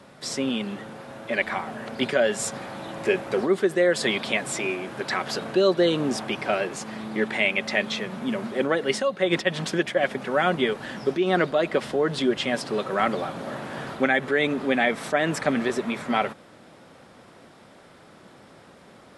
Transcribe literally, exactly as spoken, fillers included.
seen in a car, because the, the roof is there so you can't see the tops of buildings, because you're paying attention, you know, and rightly so, paying attention to the traffic around you. But being on a bike affords you a chance to look around a lot more. When I bring, when I have friends come and visit me from out of